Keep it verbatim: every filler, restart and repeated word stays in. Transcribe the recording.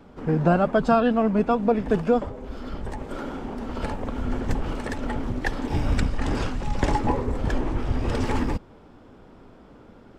Dana pa siya rin, may tawag baliktad ko.